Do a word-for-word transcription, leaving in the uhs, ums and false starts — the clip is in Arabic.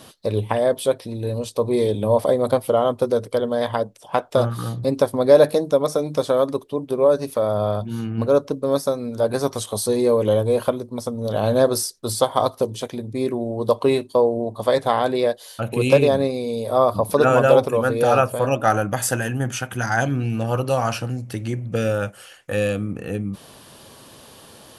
الحياة بشكل مش طبيعي، اللي هو في أي مكان في العالم تقدر تكلم أي حد. اه حتى اه. أنت في مجالك، أنت مثلا أنت شغال دكتور دلوقتي، فمجال مم. الطب مثلا الأجهزة التشخيصية والعلاجية خلت مثلا العناية بس بالصحة أكتر بشكل كبير ودقيقة وكفاءتها عالية، وبالتالي اكيد. يعني اه خفضت لا لا، معدلات وكمان تعالى الوفيات، فاهم. اتفرج على البحث العلمي بشكل عام النهارده عشان تجيب آه، آم، آم،